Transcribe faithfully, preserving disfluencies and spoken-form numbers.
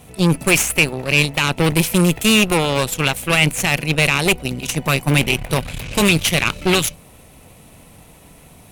in queste ore. Il dato definitivo sull'affluenza arriverà alle quindici, poi come detto comincerà lo